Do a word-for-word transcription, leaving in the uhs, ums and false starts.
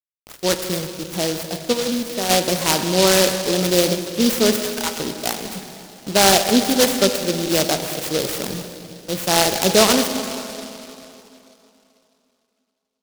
fourteenth, because authorities said they had more limited resources back then. The innkeeper spoke to the media about the situation. They said, "I don't understand